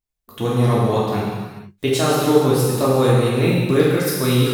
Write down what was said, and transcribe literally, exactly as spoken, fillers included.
Кто не работа. Під час Другої світової війни викр своїх